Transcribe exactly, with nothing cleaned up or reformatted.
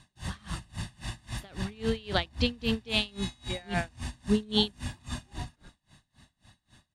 wow, that really like ding, ding, ding. Yeah. We, we need